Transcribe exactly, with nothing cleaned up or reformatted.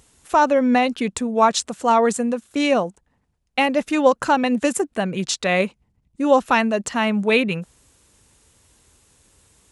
Father meant you to watch the flowers in the field, and if you will come and visit them each day, you will find the time waiting.